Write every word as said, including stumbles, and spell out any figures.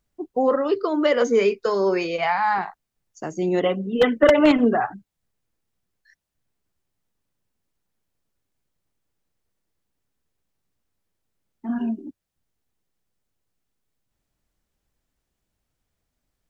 curro y con velocidad y todo, vea. Esa señora es bien tremenda. Ay,